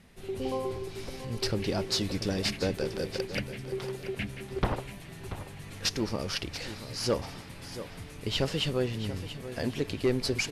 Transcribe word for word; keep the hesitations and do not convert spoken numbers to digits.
Jetzt kommen die Abzüge gleich. Stufenaufstieg. So. Ich hoffe, ich habe euch einen Einblick gegeben zum Spiel.